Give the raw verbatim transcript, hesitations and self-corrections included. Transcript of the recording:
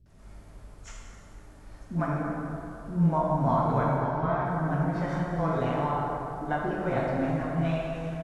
มันหมอหมอตรวจบอกว่ามันไม่ใช่ขั้นต้นแล้วอะแล้วพี่ก็อยากจะแนะนำให้